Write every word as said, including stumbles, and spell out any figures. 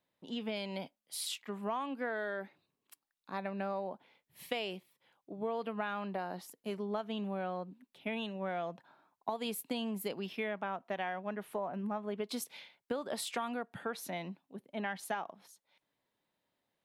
even stronger, I don't know, faith, world around us, a loving world, caring world, all these things that we hear about that are wonderful and lovely, but just build a stronger person within ourselves.